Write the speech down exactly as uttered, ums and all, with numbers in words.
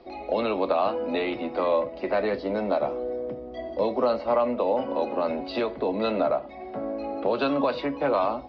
오늘보다 내일이 더 기다려지는 나라, 억울한 사람도 억울한 지역도 없는 나라, 도전과 실패가